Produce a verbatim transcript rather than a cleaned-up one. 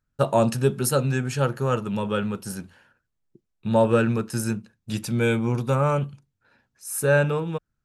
Antidepresan diye bir şarkı vardı Mabel Matiz'in. Mabel Matiz'in gitme buradan sen olma.